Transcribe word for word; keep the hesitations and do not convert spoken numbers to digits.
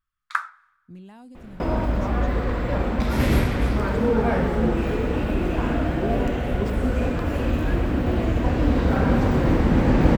Μιλάω για την